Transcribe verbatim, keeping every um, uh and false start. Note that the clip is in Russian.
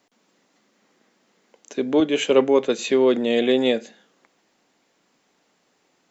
ты будешь работать сегодня или нет